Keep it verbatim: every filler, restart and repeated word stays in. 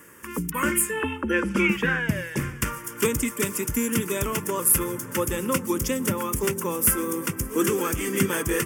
Let's go jam. twenty twenty-three they rub us so, but they no go change our focus so. Oluwa give me my bed.